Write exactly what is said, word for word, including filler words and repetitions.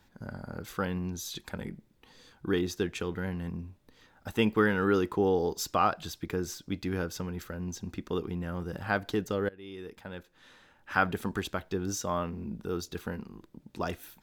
uh, friends to kind of raise their children. And I think we're in a really cool spot just because we do have so many friends and people that we know that have kids already, that kind of have different perspectives on those different life